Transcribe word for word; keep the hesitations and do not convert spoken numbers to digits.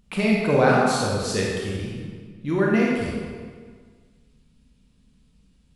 Can't go out so, said Kitty. You are naked.